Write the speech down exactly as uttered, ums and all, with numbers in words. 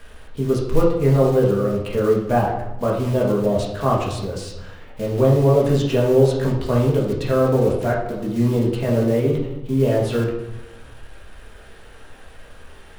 He was put in a litter and carried back, but he never lost consciousness. And when one of his generals complained of the terrible effect of the Union cannonade, he answered,